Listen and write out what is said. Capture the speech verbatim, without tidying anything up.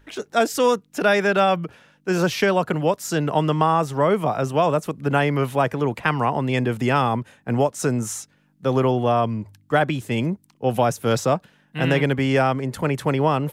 I saw today that um, there's a Sherlock and Watson on the Mars rover as well. That's what the name of like a little camera on the end of the arm, and Watson's the little um, grabby thing, or vice versa. And mm. they're going to be um, in twenty twenty-one